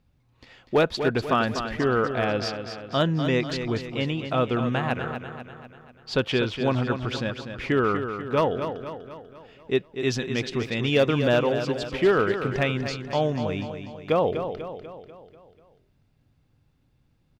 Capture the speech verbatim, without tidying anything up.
Webster defines pure as unmixed with any other matter, such as one hundred percent pure gold. It isn't mixed with any other metals. It's pure. It contains only gold.